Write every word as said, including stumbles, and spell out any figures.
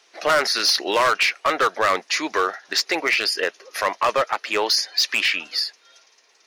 Plance's large underground tuber distinguishes it from other Apios species.